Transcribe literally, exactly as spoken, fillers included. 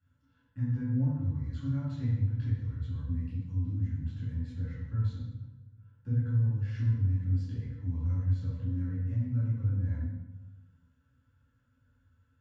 and then warned Louise, without stating particulars or making allusions to any special person, that a girl was sure to make a mistake who allowed herself to marry anybody but a man